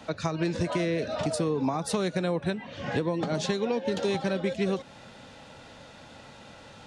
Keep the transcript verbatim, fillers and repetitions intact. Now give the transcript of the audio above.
খালবিল থেকে কিছু মাছও এখানে ওঠেন এবং সেগুলো কিন্তু এখানে বিক্রি হচ্ছে।